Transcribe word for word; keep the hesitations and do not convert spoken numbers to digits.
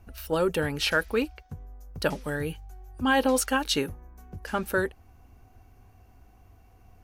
Flow during Shark Week? Don't worry, Midol's got you. Comfort